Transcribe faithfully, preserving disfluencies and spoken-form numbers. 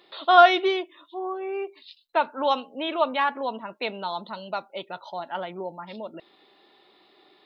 เฮ้ย ดี อุ๊ย แบบรวม นี่รวมญาติรวมทั้งเตรียมน้อม ทั้งแบบเอกละครอะไรรวมมาให้หมดเลย